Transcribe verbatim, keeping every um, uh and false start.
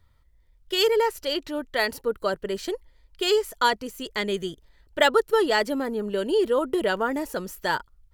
Kerala state road transport corporation, KSRTC అనేది ప్రభుత్వ యాజమాన్యంలోని రోడ్డు రవాణా సంస్థ.